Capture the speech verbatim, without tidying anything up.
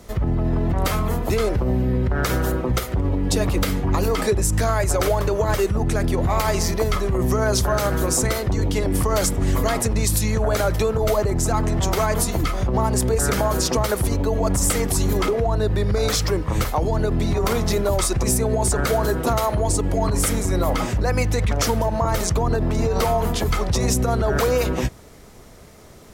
Dean, check it. I look at the skies, I wonder why they look like your eyes. You did the reverse rhyme, concerned you came first. Writing this to you and I don't know what exactly to write to you. Mind is spacing marks, trying to figure what to say to you. Don't wanna be mainstream, I wanna be original. So this ain't once upon a time, once upon a season now. Let me take you through my mind, it's gonna be a long trip. We're just on the way.